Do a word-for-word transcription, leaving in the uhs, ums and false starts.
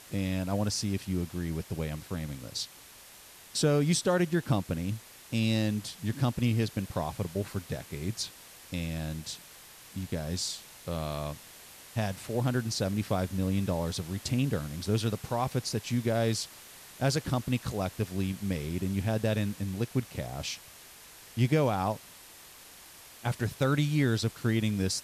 and I want to see if you agree with the way I'm framing this. So you started your company, and your company has been profitable for decades, and you guys uh, had four hundred seventy-five million dollars of retained earnings. Those are the profits that you guys as a company collectively made, and you had that in, in liquid cash. You go out after thirty years of creating this